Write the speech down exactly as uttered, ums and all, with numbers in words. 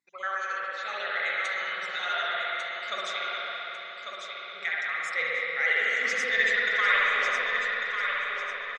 worked with each other in terms of coaching, coaching, we got down stage, right? We just finished with the final, we just finished with the final.